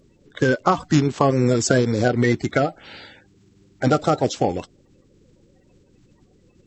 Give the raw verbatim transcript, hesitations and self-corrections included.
achttien van zijn Hermetica. En dat gaat als volgt.